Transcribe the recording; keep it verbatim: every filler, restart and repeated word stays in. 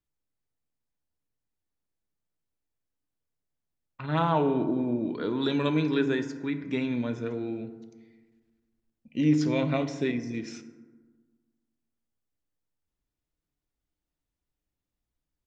Ah, o, o- eu lembro o nome em inglês, é Squid Game, mas é o. Isso, One Round seis, isso.